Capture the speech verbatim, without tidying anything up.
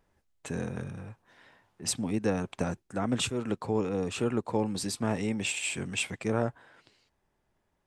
آه، اسمه ايه ده، بتاعت اللي عامل شيرلوك هول... آه، شيرلوك هولمز، اسمها ايه؟ مش مش فاكرها.